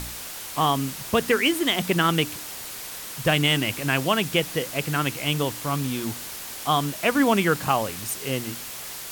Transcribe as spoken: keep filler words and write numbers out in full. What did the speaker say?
Um, but there is an economic dynamic, and I want to get the economic angle from you. Um, every one of your colleagues, and